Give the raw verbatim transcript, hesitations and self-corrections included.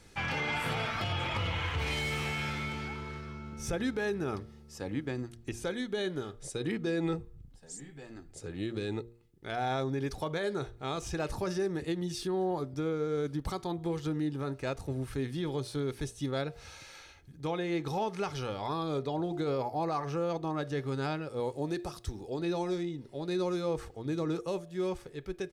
Salut Ben. Salut Ben. Et salut Ben. Salut Ben. Salut Ben. Salut Ben. Ah, on est les trois Ben, hein, c'est la troisième émission de, du Printemps de Bourges deux mille vingt-quatre. On vous fait vivre ce festival dans les grandes largeurs, hein, dans longueur, en largeur, dans la diagonale. Euh, on est partout. On est dans le in, on est dans le off, on est dans le off du off et peut-être